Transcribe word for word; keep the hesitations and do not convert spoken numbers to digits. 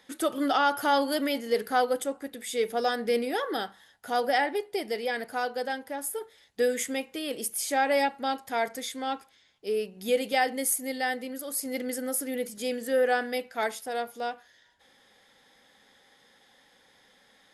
Bu toplumda aa kavga mı edilir? Kavga çok kötü bir şey falan deniyor ama kavga elbette edilir. Yani kavgadan kastım dövüşmek değil, istişare yapmak, tartışmak, e, yeri geldiğinde sinirlendiğimiz o sinirimizi nasıl yöneteceğimizi öğrenmek, karşı tarafla